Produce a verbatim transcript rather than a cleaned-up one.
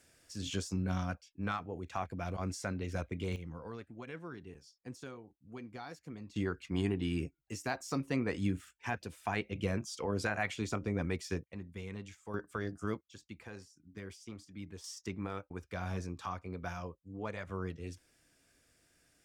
this is just not, not what we talk about on Sundays at the game or, or like whatever it is. And so when guys come into your community, is that something that you've had to fight against, or is that actually something that makes it an advantage for, for your group, just because there seems to be this stigma with guys and talking about whatever it is?